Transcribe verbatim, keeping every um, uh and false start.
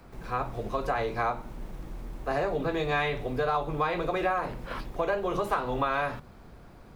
ครับผมเข้าใจครับแต่ให้ผมทำยังไงผมจะเอาคุณไว้มันก็ไม่ได้เพราะด้านบนเขาสั่งลงมา